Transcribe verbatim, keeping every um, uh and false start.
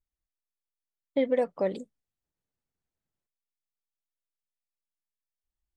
El brócoli.